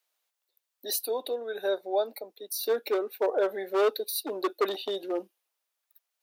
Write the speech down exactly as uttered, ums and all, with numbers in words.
This total will have one complete circle for every vertex in the polyhedron.